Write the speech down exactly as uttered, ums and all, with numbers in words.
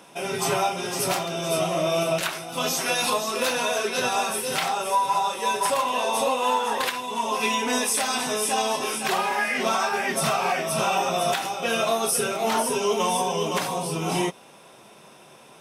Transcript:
خوش به حال کفرهای تو مقیم صحرا دنبال تر به آسمون